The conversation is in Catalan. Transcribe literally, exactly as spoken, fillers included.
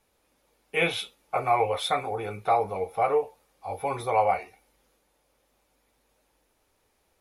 És en el vessant oriental del Faro, al fons de la vall.